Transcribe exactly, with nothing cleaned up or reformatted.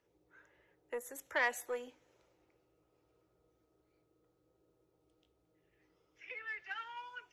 This is Presley. Taylor, don't!